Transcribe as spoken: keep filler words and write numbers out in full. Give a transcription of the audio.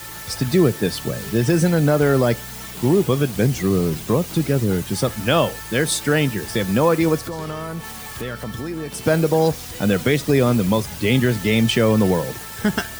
is to do it this way. This isn't another, like, group of adventurers brought together to something. No, they're strangers. They have no idea what's going on. They are completely expendable, and they're basically on the most dangerous game show in the world.